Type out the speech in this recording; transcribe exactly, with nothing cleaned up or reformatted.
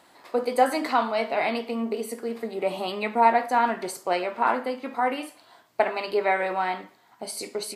What it doesn't come with are anything basically for you to hang your product on or display your product at your parties, but I'm going to give everyone a super, super